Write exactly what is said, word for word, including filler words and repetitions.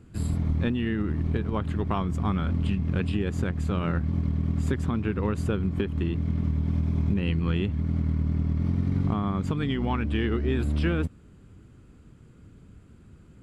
N U electrical problems on a, G, a G S X R six hundred or seven fifty, namely. Uh, something you want to do is just